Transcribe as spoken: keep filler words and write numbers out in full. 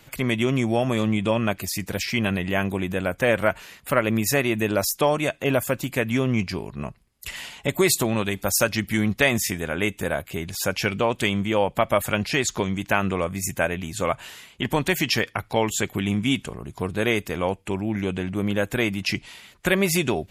lacrime di ogni uomo e ogni donna che si trascina negli angoli della terra, fra le miserie della storia e la fatica di ogni giorno. È questo uno dei passaggi più intensi della lettera che il sacerdote inviò a Papa Francesco invitandolo a visitare l'isola. Il pontefice accolse quell'invito, lo ricorderete, l'otto luglio del duemilatredici. Tre mesi dopo